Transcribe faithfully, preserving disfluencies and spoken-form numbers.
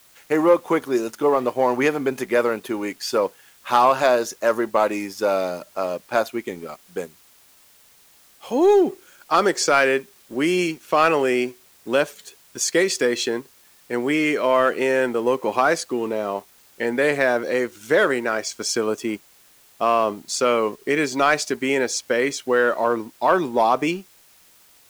Hey, real quickly, let's go around the horn. We haven't been together in two weeks, so how has everybody's uh, uh, past weekend got, been? Oh, I'm excited. We finally left the skate station, and we are in the local high school now, and they have a very nice facility. Um, so it is nice to be in a space where our our lobby